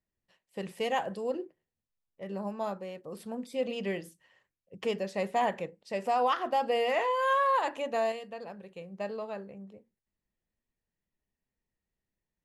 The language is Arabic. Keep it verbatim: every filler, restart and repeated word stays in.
في الفرق دول اللي هما بيبقوا اسمهم تشير ليدرز كده، شايفاها كده، شايفاها واحدة ب كده، ده الامريكان، ده اللغة الانجليزية.